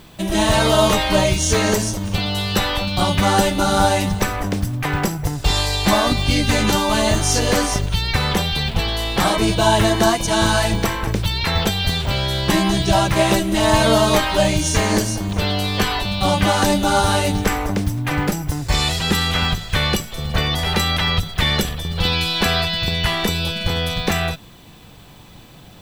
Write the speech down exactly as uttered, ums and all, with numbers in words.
In narrow places of my mind, won't give you no answers, I'll be biding my time. In the dark and narrow places of my mind.